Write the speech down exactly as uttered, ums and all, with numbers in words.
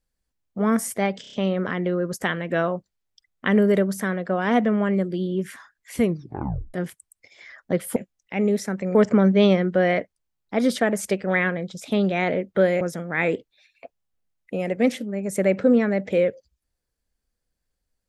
once that came, I knew it was time to go. I knew that it was time to go. I had been wanting to leave. I think the like I knew something fourth month in, but I just tried to stick around and just hang at it, but it wasn't right. And eventually, like I said, they put me on that P I P.